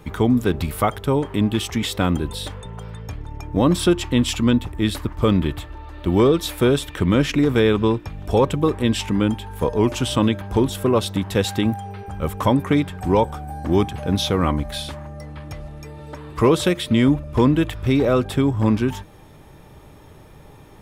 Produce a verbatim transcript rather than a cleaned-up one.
become the de facto industry standards. One such instrument is the Pundit, the world's first commercially available portable instrument for ultrasonic pulse velocity testing of concrete, rock, wood and ceramics. Prosec's new Pundit P L two hundred